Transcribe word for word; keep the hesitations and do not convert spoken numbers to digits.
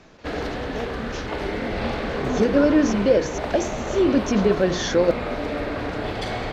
Я говорю, Сбер, спасибо тебе большое.